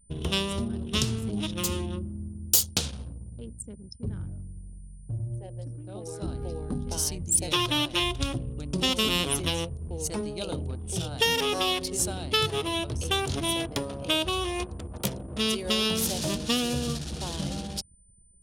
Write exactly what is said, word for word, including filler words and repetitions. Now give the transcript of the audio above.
eight seventy-nine. Seven, four, four, five, see the yellow line. When we zero, four, send the yellow one side. Two side. Eight, seven, eight. Zero, seven, five.